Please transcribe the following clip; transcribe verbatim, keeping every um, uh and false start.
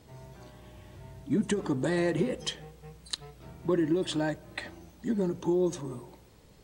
You took a bad hit, but it looks like you're gonna pull through.